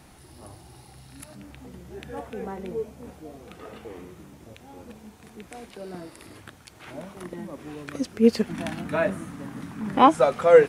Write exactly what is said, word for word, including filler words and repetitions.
It's beautiful. Guys, huh? This is our curry.